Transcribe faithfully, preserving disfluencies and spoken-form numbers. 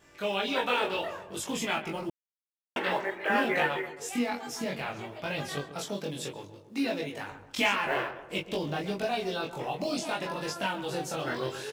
Io vado, scusi un attimo, Luca, stia, stia calmo. Parenzo, ascoltami un secondo. Di la verità, chiara e tonda agli operai dell'Alcoa. Voi state protestando senza lavoro.